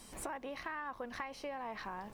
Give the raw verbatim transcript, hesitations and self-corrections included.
สวัสดีค่ะคนไข้ชื่ออะไรคะ